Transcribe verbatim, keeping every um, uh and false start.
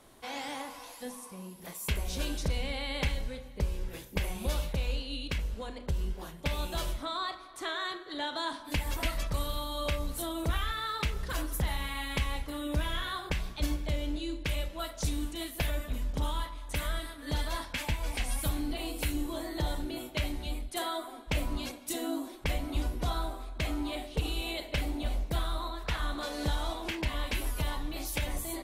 The state, the state changed everything. No more eight one eight for the part-time lover. What goes around comes back around, and then you get what you deserve. You part-time lover. Some days you will love me, then you don't, then you do, then you won't, then you're here, then you're gone. I'm alone now. You got me stressing.